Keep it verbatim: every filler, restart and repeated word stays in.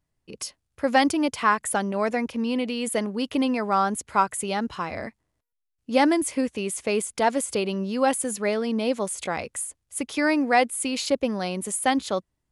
preventing attacks on northern communities and weakening Iran's proxy empire. Yemen's Houthis face devastating U S Israeli naval strikes, securing Red Sea shipping lanes essential